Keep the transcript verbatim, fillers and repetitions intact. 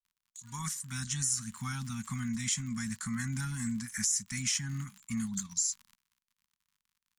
Both badges required a recommendation by the commander and a citation in orders.